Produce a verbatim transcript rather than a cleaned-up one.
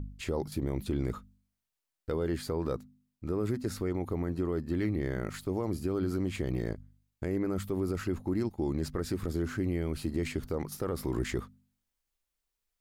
— чал Семен Тельных. «Товарищ солдат, доложите своему командиру отделения, что вам сделали замечание, а именно, что вы зашли в курилку, не спросив разрешения у сидящих там старослужащих».